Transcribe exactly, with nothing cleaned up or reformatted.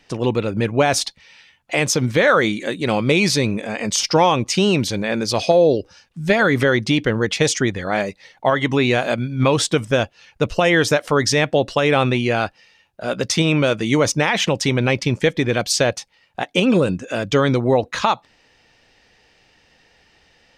a little bit of the Midwest, and some very, uh, you know, amazing uh, and strong teams. And, and there's a whole very, very deep and rich history there. I arguably uh, most of the the players that, for example, played on the uh, uh, the team, uh, the U S national team in nineteen fifty that upset uh, England uh, during the World Cup.